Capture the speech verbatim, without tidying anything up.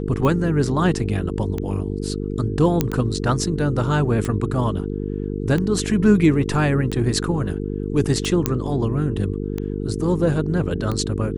But when there is light again upon the worlds, and dawn comes dancing down the highway from Bogana, then does Triboogie retire into his corner, with his children all around him, as though they had never danced about